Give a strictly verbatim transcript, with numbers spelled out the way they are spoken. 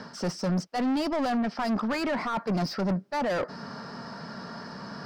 systems that enable them to find greater happiness with a better